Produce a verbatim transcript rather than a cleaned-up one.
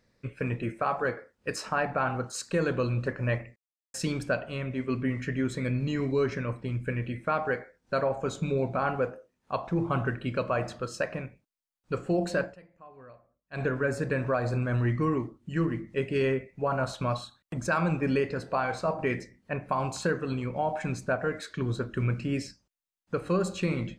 Infinity Fabric, its high-bandwidth scalable interconnect. It seems that A M D will be introducing a new version of the Infinity Fabric that offers more bandwidth, up to one hundred gigabytes per second. The folks at Tech Power Up and the resident Ryzen memory guru, Yuri, aka Vanasmas, examined the latest BIOS updates and found several new options that are exclusive to Matiz. The first change